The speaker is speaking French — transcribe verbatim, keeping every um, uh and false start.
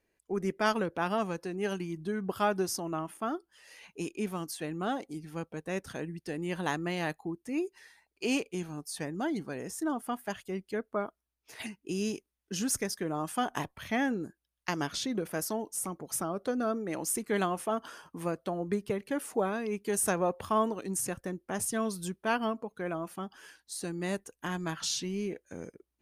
Au départ, le parent va tenir les deux bras de son enfant et éventuellement, il va peut-être lui tenir la main à côté et éventuellement, il va laisser l'enfant faire quelques pas et jusqu'à ce que l'enfant apprenne à marcher de façon cent pour cent autonome. Mais on sait que l'enfant va tomber quelquefois et que ça va prendre une certaine patience du parent pour que l'enfant se mette à marcher, heu,